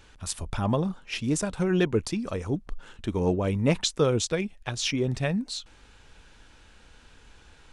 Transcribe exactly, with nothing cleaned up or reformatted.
As for Pamela, she is at her liberty, I hope, to go away next Thursday, as she intends.